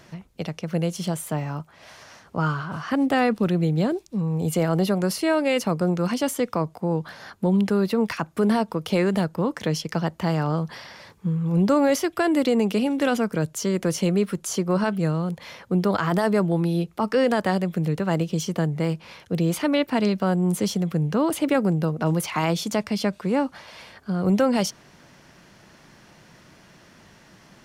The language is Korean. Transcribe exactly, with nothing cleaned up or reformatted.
이렇게 보내주셨어요. 와, 한 달 보름이면 음, 이제 어느 정도 수영에 적응도 하셨을 거고 몸도 좀 가뿐하고 개운하고 그러실 것 같아요. 음, 운동을 습관 들이는 게 힘들어서 그렇지 또 재미 붙이고 하면 운동 안 하면 몸이 뻐근하다 하는 분들도 많이 계시던데 우리 삼일팔일 번 쓰시는 분도 새벽 운동 너무 잘 시작하셨고요. 어, 운동하시